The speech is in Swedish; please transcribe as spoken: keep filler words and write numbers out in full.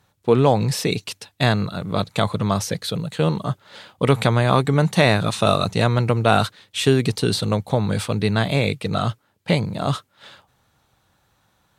på lång sikt än vad kanske de här sexhundra kronor. Och då kan man ju argumentera för att ja, men de där tjugo tusen, de kommer ju från dina egna pengar.